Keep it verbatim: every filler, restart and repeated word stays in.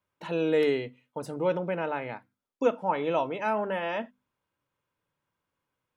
ทะเลของชำร่วยต้องเป็นอะไรอ่ะเปลือกหอยเหรอไม่เอานะ